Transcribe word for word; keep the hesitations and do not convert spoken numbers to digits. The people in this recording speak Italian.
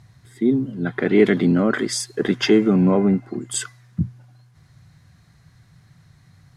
Nel film la carriera di Norris riceve un nuovo impulso.